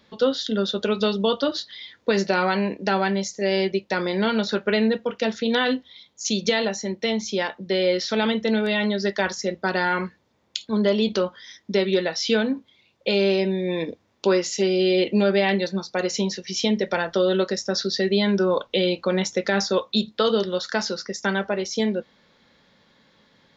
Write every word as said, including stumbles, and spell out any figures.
votos, los otros dos votos, pues daban, daban este dictamen, ¿no? Nos sorprende porque al final, si ya la sentencia de solamente nueve años de cárcel para un delito de violación, eh, pues eh, nueve años nos parece insuficiente para todo lo que está sucediendo eh, con este caso y todos los casos que están apareciendo